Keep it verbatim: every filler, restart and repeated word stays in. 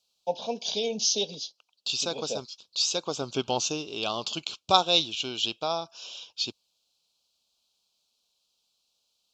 en train de créer une série Tu sais qu'ils à vont quoi ça faire. me, tu sais à quoi ça me fait penser? Et à un truc pareil, je j'ai pas, j'ai